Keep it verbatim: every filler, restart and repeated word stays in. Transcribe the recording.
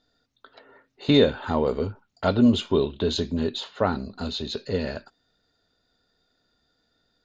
Here, however, Adam's will designates Fran as his heir.